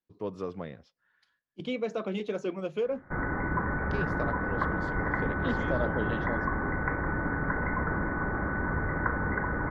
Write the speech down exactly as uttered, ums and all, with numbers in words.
todas as manhãs. E quem vai estar com a gente na segunda-feira? Quem estará conosco na segunda-feira? Quem estará com a gente na segunda-feira?